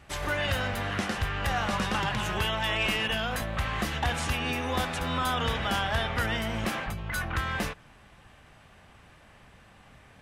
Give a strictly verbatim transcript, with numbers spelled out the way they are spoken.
Might as well hang it up and see what tomorrow might bring.